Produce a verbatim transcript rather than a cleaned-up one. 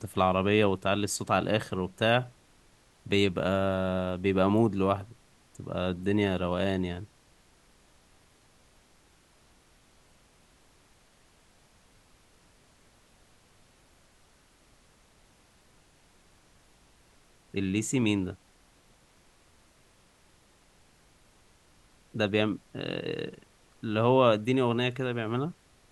في العربية وتعلي الصوت على الآخر وبتاع، بيبقى بيبقى مود لوحده، تبقى الدنيا روقان يعني. الليسي مين ده؟ ده بيعمل آه، اللي هو اديني أغنية كده بيعملها.